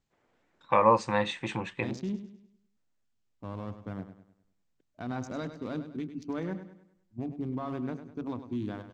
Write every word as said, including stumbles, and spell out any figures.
خلاص ماشي، مفيش مشكلة. ماشي. خلاص تمام. انا هسألك سؤال تريكي شوية، ممكن بعض الناس تغلط فيه يعني.